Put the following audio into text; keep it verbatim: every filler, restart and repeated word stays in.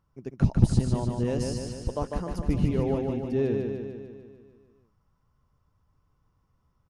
The cops in on this, but I can't be here when you do.